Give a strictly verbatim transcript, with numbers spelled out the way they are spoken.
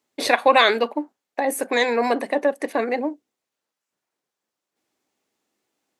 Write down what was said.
يشرحوا لي عندكم؟ أنت عايز تقنعني إن هُم الدكاترة بتفهم منهم؟